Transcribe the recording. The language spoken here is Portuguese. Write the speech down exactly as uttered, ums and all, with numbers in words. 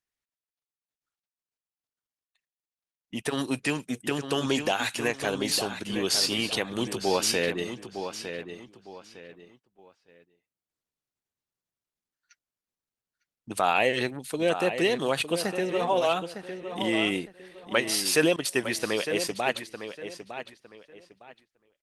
E tem um, e tem um, e tem um tom meio dark, né, cara? Meio sombrio, assim, que é muito boa a série. Muito boa a série. Muito boa a série. Muito boa a série. Vai, foi ganhar até prêmio, eu acho que com certeza vai rolar. E... Mas você lembra de ter visto também esse Batman?